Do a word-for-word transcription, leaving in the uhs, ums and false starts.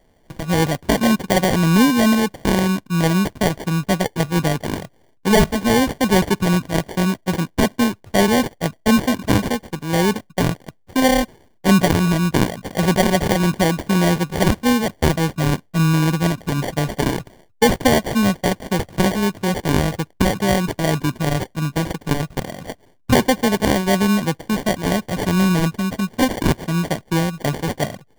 The Hilda Fitman together in the new limited term men's session for the everyday guy. Because the host for Joseph Mini Session is an upbeat playlist of instant classics with load and secure and Birmingham village. As a bit of a cemented who knows exactly what others need and need when it comes to their food. This collection reflects his casually careful life with pleasure-inspired details and versatile flares. Purpose of the guy living the two-set life assuming mountain consistency that feel just as good.